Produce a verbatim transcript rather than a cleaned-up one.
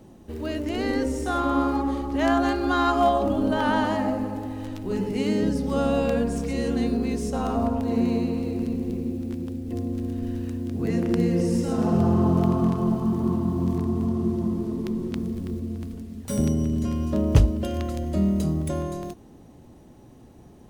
With his song telling my whole life, with his words killing me softly, with his song.